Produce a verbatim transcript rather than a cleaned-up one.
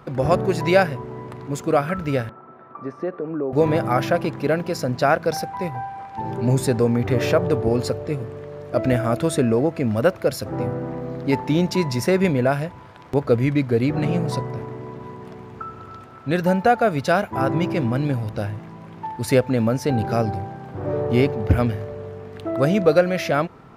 बहुत कुछ दिया है, मुस्कुराहट दिया है, जिससे तुम लोगों में आशा की किरण के संचार कर सकते हो, मुंह से दो मीठे शब्द बोल सकते हो, अपने हाथों से लोगों की मदद कर सकते हो। ये तीन चीज़ जिसे भी मिला है वो कभी भी गरीब नहीं हो सकता। निर्धनता का विचार आदमी के मन में होता है, उसे अपने मन से निकाल दो, ये एक भ्रम है। वहीं बगल में श्याम